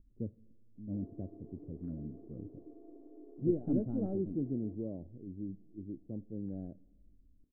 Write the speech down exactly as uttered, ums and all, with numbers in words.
just no one specs it because no one grows it. Which yeah, that's what I was thinking as well. Is it, is it something that